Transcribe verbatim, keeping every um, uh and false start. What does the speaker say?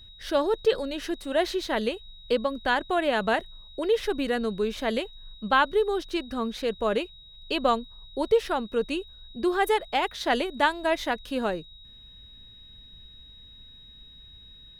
শহরটি ঊনিশশো চুরাশি সালে এবং তারপরে আবার ঊনিশশো বিরানব্বই সালে বাবরি মসজিদ ধ্বংসের পরে এবং অতি সম্প্রতি দুহাজার এক সালে দাঙ্গার সাক্ষী হয়।